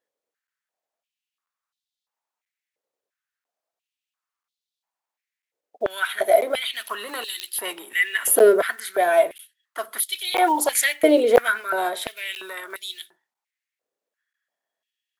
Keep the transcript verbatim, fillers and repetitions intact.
هو احنا تقريبا احنا كلنا اللي هنتفاجئ لان اصلا محدش بقى عارف. طب تفتكري ايه المسلسلات التانية اللي شبه ما شبه المدينة؟